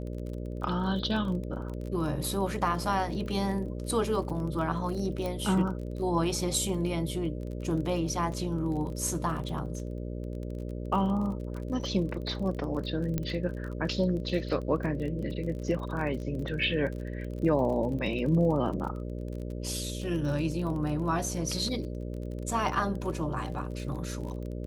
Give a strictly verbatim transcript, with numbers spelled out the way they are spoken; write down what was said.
啊，这样子。对，所以我是打算一边做这个工作，然后一边去做一些训练，嗯、去准备一下进入四大这样子。哦，那挺不错的，我觉得你这个，而且你这个，我感觉你的这个计划已经就是有眉目了呢。是的，已经有眉目，而且其实再按步骤来吧，只能说。